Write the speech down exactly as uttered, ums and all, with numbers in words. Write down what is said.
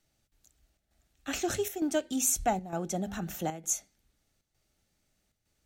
Allwch chi ffindo is-bennawd yn y pamffled.